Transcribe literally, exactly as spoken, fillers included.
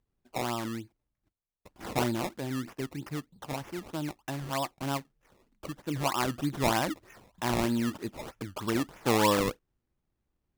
um, sign up, and they can take classes on, on how, and I'll teach them how I do drag, and it's great for